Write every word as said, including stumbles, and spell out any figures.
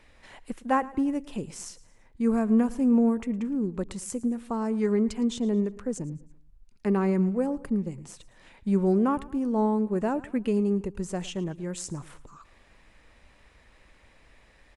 If that be the case, you have nothing more to do but to signify your intention in the prison, and I am well convinced you will not be long without regaining the possession of your snuff box.